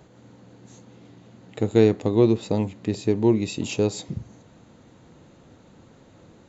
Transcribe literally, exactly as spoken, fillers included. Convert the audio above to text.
какая погода в санкт петербурге сейчас